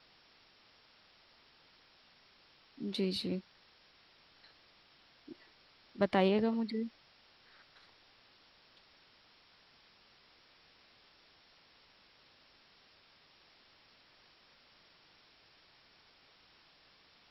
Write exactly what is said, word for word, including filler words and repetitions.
जी जी। बताइएगा मुझे।